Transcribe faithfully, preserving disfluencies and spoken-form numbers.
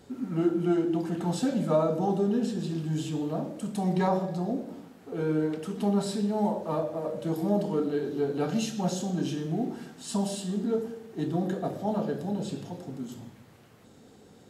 Le, le, donc le cancer, il va abandonner ces illusions-là, tout en gardant, euh, tout en essayant à, à, de rendre les, la, la riche moisson des Gémeaux sensible et donc apprendre à répondre à ses propres besoins.